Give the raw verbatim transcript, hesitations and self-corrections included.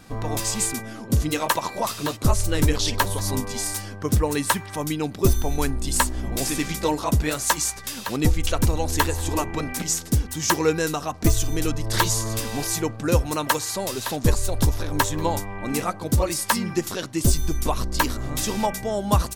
Paroxysme, on finira par croire que notre race n'a émergé qu'en soixante-dix. Peuplant les up, famille nombreuse, pas moins de dix. On s'évite dans le rap et insiste. On évite la tendance et reste sur la bonne piste. Toujours le même à rapper sur mélodie triste. Mon silo pleure, mon âme ressent le sang versé entre frères musulmans. En Irak, en Palestine, des frères décident de partir. Sûrement pas en martyr.